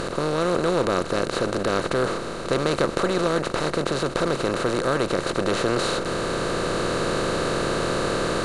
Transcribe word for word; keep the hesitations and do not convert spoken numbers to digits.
"Oh, I don't know about that," said the doctor. "They make up pretty large packages of pemmican for the Arctic expeditions."